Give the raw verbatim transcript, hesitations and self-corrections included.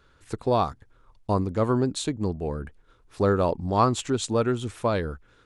The clock, on the government signal board, flared out monstrous letters of fire,